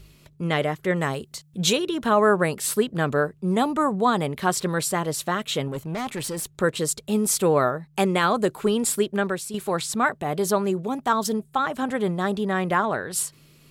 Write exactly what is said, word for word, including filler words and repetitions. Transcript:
Night after night, J D. Power ranks Sleep Number number one in customer satisfaction with mattresses purchased in-store. And now the Queen Sleep Number C four Smart Bed is only one thousand five hundred ninety-nine dollars.